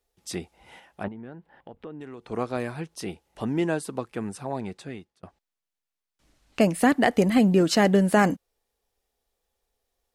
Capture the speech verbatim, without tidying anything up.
있지 아니면 어떤 일로 돌아가야 할지 번민할 수밖에 없는 상황에 처해 있죠. Cảnh sát đã tiến hành điều tra đơn giản.